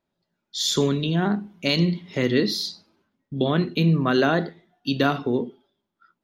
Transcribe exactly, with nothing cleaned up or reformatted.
Sonia N. Harris, born in Malad, Idaho.